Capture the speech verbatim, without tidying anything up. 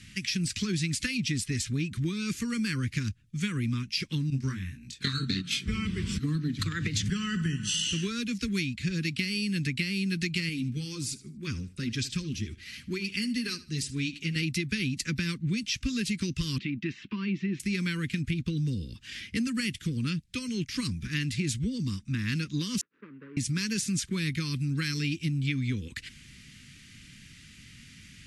Elections closing stages this week were, for America, very much on brand. Garbage. Garbage. Garbage. Garbage. Garbage. The word of the week, heard again and again and again, was, well, they just told you. We ended up this week in a debate about which political party despises the American people more. In the red corner, Donald Trump and his warm-up man at last Sunday's Madison Square Garden rally in New York.